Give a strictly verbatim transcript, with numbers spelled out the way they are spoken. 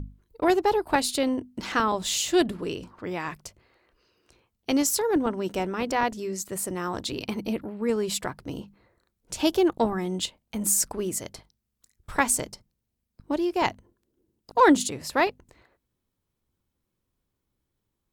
Or the better question, how should we react? In his sermon one weekend, my dad used this analogy, and it really struck me. Take an orange and squeeze it. Press it. What do you get? Orange juice, right?